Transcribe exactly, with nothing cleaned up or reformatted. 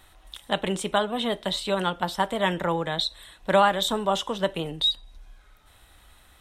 La principal vegetació en el passat eren roures, però ara són boscos de pins.